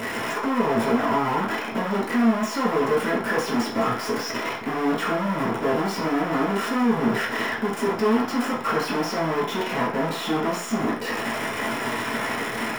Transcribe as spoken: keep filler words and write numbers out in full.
Spoiled and all, it had come in several different Christmas boxes, and each one had Betty's name on the sleeve, with the date of the Christmas on which it happened to be sent.